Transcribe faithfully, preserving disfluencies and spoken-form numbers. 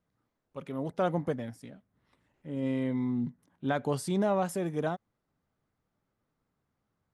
porque me gusta la competencia. Em, la cocina va a ser grande.